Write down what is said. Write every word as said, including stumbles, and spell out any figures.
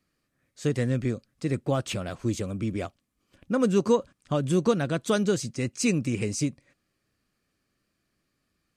所以听众朋友，这个歌唱来非常的美妙。那么如果好，如果那个转做是一个政治现实，